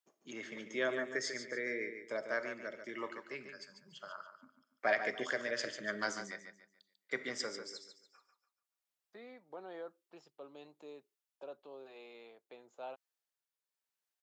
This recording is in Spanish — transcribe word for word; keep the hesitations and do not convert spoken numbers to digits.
y definitivamente siempre tratar de invertir lo que tengas, ¿no? O sea, para que tú generes al final más dinero. ¿Qué piensas de eso? Sí, bueno, yo principalmente trato de pensar